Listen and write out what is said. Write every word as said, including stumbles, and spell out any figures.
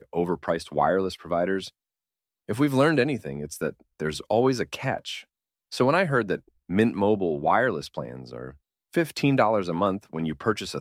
overpriced wireless providers. If we've learned anything, it's that there's always a catch. So when I heard that Mint Mobile wireless plans are fifteen dollars a month when you purchase a